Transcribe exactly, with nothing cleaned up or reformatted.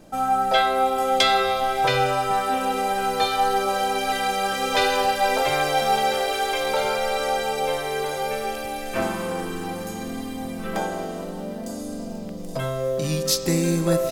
Each day with